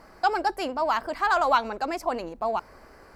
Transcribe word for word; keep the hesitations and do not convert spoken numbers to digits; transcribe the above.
ก็มันก็จริงปะวะคือถ้าเราระวังมันก็ไม่ชนอย่างนี้ปะวะ